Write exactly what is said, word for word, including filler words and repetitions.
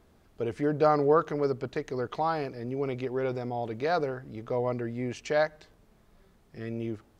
But if you're done working with a particular client and you want to get rid of them altogether, you go under Use Checked, and you